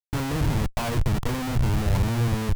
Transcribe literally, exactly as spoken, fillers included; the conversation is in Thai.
มันไม่ถึงไปถึงก็เลยไม่ถึงหมอนี่